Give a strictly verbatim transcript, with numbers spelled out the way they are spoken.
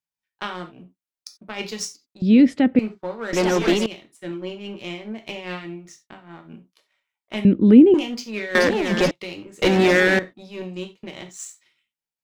um, by just you stepping forward in obedience and leaning in and um, and leaning into your your giftings and your uniqueness